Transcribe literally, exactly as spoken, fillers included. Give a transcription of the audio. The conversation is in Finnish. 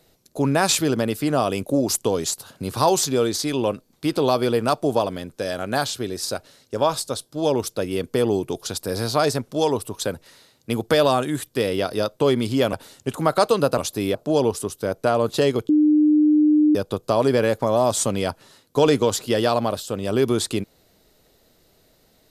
kun Nashville meni finaaliin kuusitoista, niin Hausili oli silloin, Peter Lavi oli apuvalmentajana Nashvillessä ja vastasi puolustajien peluutuksesta ja se sai sen puolustuksen niin kuin pelaan yhteen ja, ja toimi hieno. Nyt kun mä katson tätä ja puolustusta ja täällä on Jacob ja tota, Oliver Ekman Larsson ja Goligoski ja Hjalmarsson ja Lybyskin.